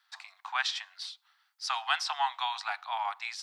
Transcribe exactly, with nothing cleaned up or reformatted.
asking questions. So when someone goes like, oh, these